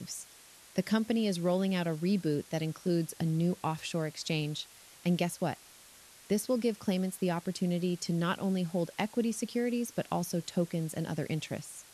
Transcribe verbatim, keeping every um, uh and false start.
The company is rolling out a reboot that includes a new offshore exchange. And guess what? This will give claimants the opportunity to not only hold equity securities, but also tokens and other interests.